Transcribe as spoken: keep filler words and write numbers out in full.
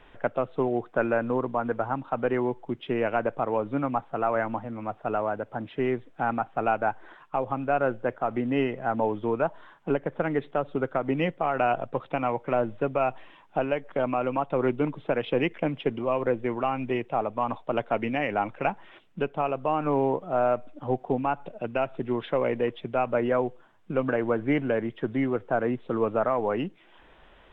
که تاسو غوښتل نور باندې به هم خبرې وکړو چې هغه د پروازونو مسله و یا مهمه مسله و د پنجشیر مسله ده او همدارس د کابینې موضوع ده. لکه څنګه چې تاسو د کابینې په اړه پوښتنه وکړه، زه به لږ معلومات اوریدونکو سره شریک کړم چې دوه ورځې وړاندې طالبانو خپله کابینه اعلان کړه. د طالبانو حکومت داسې جوړ شوی دی چې دا به یو لومړی وزیر لري چې دوی ورته رئیس الوزرا وایي.